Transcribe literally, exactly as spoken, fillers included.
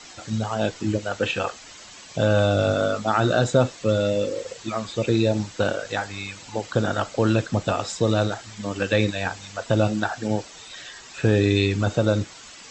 في النهاية كلنا بشر. آه، مع الأسف آه، العنصرية مت- يعني ممكن أن أقول لك متأصلة. نحن لدينا يعني مثلا نحن في مثلا